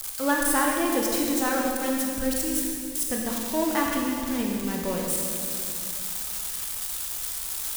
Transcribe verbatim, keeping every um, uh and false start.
Last Saturday, those two desirable friends of Percy's spent the whole afternoon playing with my boys.